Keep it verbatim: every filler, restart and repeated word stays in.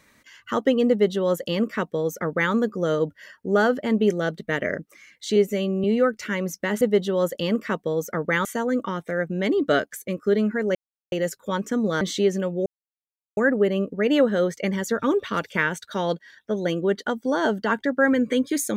helping individuals and couples around the globe love and be loved better. She is a New York Times Best Individuals and Couples around selling author of many books, including her latest Quantum Love. She is an award-winning radio host and has her own podcast called The Language of Love. Doctor Berman, thank you so